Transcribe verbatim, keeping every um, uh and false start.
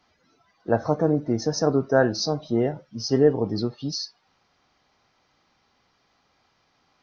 La fraternité sacerdotale Saint-Pierre y célèbre des offices.